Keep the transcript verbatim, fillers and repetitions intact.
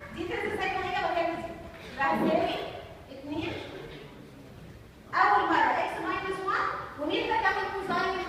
دي تنزل زي ما هي وهي دي يبقى هتساوي اتنين اول مره اكس ماينس واحد ونبدا كمان كوزاين